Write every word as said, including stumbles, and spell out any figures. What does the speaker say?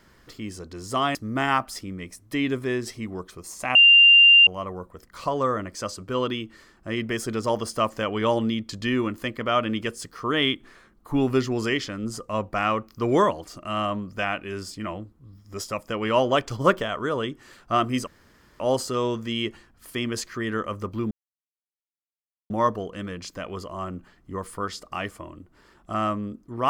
He's a design maps, he makes data viz, he works with sat a lot of work with color and accessibility. Uh, he basically does all the stuff that we all need to do and think about, and he gets to create cool visualizations about the world. Um, that is, you know, the stuff that we all like to look at, really. Um, he's also the famous creator of the blue marble image that was on your first iPhone. Um,